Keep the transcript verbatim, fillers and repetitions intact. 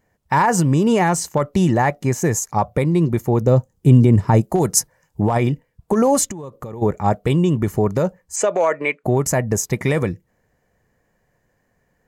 As many as forty lakh cases are pending before the Indian High Courts, while close to a crore are pending before the subordinate courts at district level.